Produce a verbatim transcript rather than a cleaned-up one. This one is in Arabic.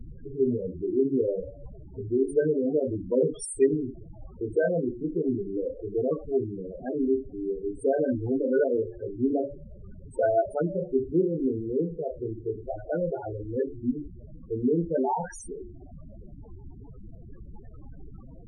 بيقول بيقول فعلا ان انا بالبرد في السن وفعلا بيفتكر ان ادراكهم قلت وفعلا ان هم بدأوا يتخيلك فانت بتقول ان انت كنت بتعتمد على الناس دي ان انت العكس